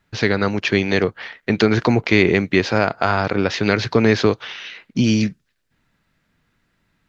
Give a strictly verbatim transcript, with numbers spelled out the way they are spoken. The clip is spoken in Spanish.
se gana mucho dinero. Entonces como que empieza a relacionarse con eso y